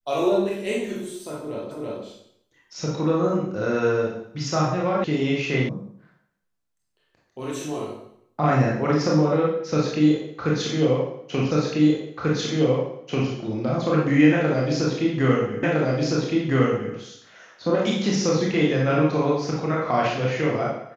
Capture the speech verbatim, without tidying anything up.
Aralarındaki en kötüsü Sakura, Sakura'dır. Sakura'nın e, bir sahne var ki şey Orochimaru. aynen Orochimaru Sasuke'yi kaçırıyor. Çocuk Sasuke'yi kaçırıyor çocukluğundan. Sonra büyüyene kadar bir Sasuke'yi görmüyor. Ne kadar bir Sasuke'yi görmüyoruz. Sonra ilk kez Sasuke ile Naruto Sakura karşılaşıyorlar.